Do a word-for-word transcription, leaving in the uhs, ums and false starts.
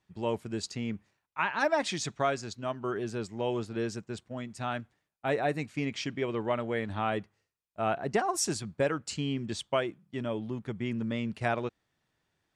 blow for this team. I, I'm actually surprised this number is as low as it is at this point in time. I, I think Phoenix should be able to run away and hide. Uh, Dallas is a better team despite, you know, Luka being the main catalyst.